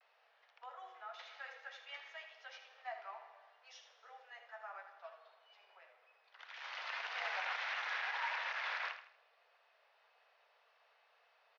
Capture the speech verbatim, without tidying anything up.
Bo równość to jest coś więcej i coś innego niż równy kawałek tortu. Dziękuję.